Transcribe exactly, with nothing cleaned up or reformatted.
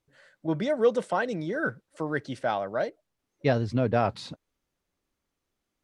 will be a real defining year for Rickie Fowler, right? Yeah, there's no doubt.